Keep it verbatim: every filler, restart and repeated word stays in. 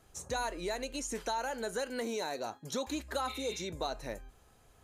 Star यानी कि सितारा नजर नहीं आएगा, जो कि काफी अजीब बात है।